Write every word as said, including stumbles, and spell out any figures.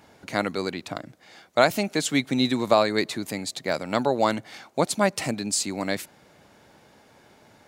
accountability time. But I think this week we need to evaluate two things together. Number one, what's my tendency when I